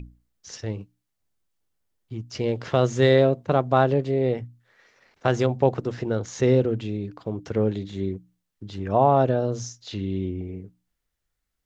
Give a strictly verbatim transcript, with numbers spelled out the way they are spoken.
sim. E tinha que fazer o trabalho de fazer um pouco do financeiro, de controle de, de horas, de